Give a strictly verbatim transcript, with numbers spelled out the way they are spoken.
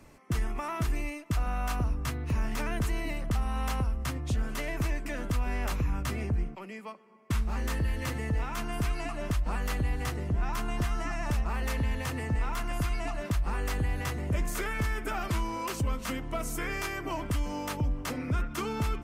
Et ma vie, ah, hayati, ah, j'en ai vu que toi, ya habibi. On y va. Allez, excès d'amour, je crois que je vais passer mon tour. On a tout